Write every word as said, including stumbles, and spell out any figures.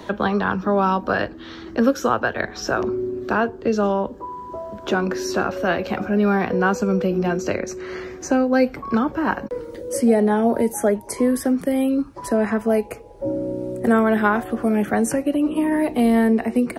laying down for a while, but it looks a lot better. So that is all junk stuff that I can't put anywhere, and that's what I'm taking downstairs. So like, not bad. So yeah, now it's like two something, so I have like an hour and a half before my friends start getting here, and I think